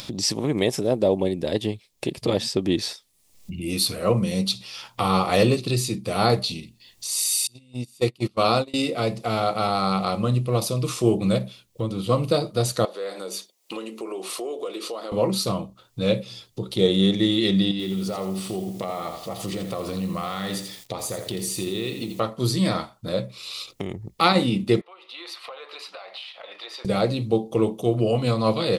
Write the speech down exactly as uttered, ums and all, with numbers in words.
desenvolvimento, né, da humanidade. O que que tu acha sobre isso? Isso, realmente. A, a eletricidade se, se equivale à à- à- à manipulação do fogo, né? Quando os homens da- das cavernas manipulou o fogo, ali foi uma revolução, né? Porque aí ele, ele, ele usava o fogo para afugentar os animais, para se aquecer e para cozinhar, né? Uhum. Aí, depois disso, foi a eletricidade. A eletricidade bo- colocou o homem à nova era.